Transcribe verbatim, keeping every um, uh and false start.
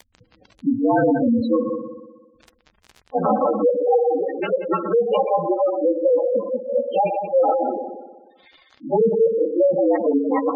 Igual a nosotros. Para